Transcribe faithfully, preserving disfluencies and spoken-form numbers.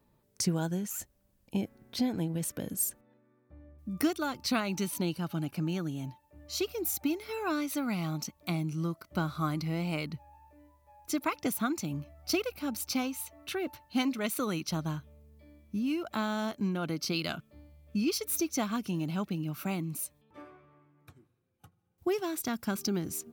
To others, it gently whispers, "Good luck trying to sneak up on a chameleon. She can spin her eyes around and look behind her head." To practice hunting, cheetah cubs chase, trip and wrestle each other. You are not a cheetah. You should stick to hugging and helping your friends. We've asked our customers,